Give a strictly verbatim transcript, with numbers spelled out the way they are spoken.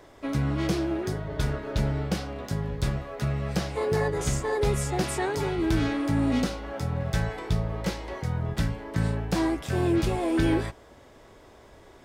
Another sun, it sets on me. I can't get you.